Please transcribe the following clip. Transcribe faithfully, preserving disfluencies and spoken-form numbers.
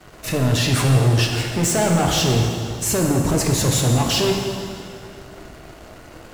faire un chiffon rouge. Et ça a marché. Seul ou presque sur ce marché,